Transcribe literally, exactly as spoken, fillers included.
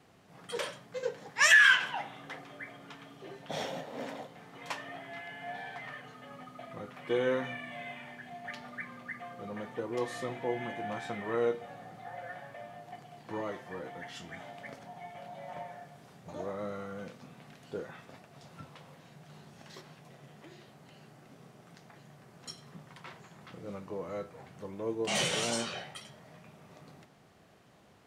Right there. Gonna make that real simple, make it nice and red. Bright red, actually. Right there. We're gonna go add the logo on the brand.